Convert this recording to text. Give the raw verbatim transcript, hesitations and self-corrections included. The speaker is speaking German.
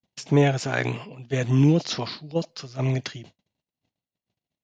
ist Meeresalgen und werden nur zur Schur zusammengetrieben.